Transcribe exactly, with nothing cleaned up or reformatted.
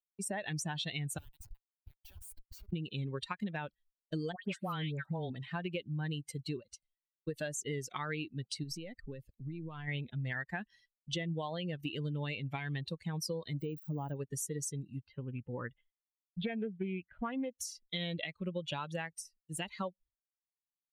Reset. I'm Sasha Ann Simons. Just tuning in. We're talking about electrifying your home and how to get money to do it. With us is Ari Matusiak with Rewiring America, Jen Walling of the Illinois Environmental Council, and Dave Collada with the Citizen Utility Board. Jen, does the Climate and Equitable Jobs Act, does that help